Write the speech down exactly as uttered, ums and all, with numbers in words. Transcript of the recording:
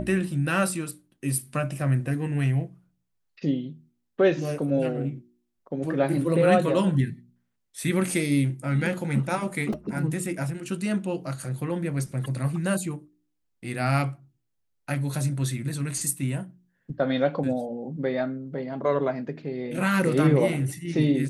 El gimnasio es, es prácticamente algo nuevo. Sí, pues Lo- como, claro, como que por, la y por lo gente menos en vaya. Colombia. Sí, porque a mí me han comentado que antes, eh, hace mucho tiempo, acá en Colombia, pues para encontrar un gimnasio era algo casi imposible, eso no existía. También era Entonces, como veían, veían raro la gente que, raro que iba. también, sí. Sí,